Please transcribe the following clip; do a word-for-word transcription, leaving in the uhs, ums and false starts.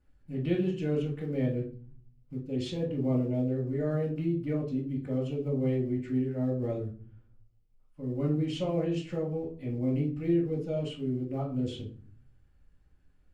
They did as Joseph commanded, but they said to one another, "We are indeed guilty because of the way we treated our brother. For when we saw his trouble and when he pleaded with us, we would not listen.